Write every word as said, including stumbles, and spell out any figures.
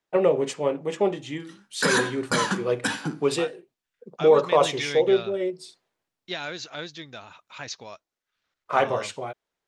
I don't know which one which one did you say that you would fall into? Like, was I it I more was across mainly your doing shoulder uh blades? yeah, I was I was doing the h- high squat. High bar Um, squat.